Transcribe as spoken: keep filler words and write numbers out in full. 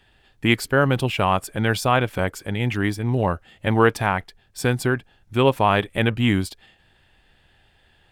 the experimental shots and their side effects and injuries and more, and were attacked, censored, vilified, and abused.